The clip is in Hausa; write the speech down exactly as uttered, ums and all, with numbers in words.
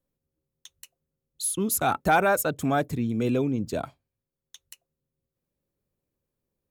Tsutsa ta ratsa tumatiri mai launin ja.